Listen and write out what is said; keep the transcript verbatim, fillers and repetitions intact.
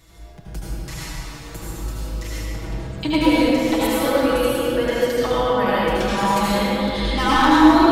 And again, I still need to see whether it's all right. Now I'm